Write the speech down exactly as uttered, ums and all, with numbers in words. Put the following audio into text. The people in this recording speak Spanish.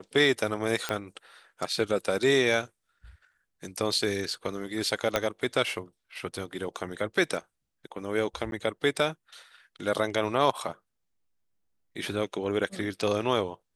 carpeta, no me dejan hacer la tarea. Entonces, cuando me quiere sacar la carpeta, yo, yo tengo que ir a buscar mi carpeta. Y cuando voy a buscar mi carpeta, le arrancan una hoja y yo tengo que volver a escribir todo de nuevo.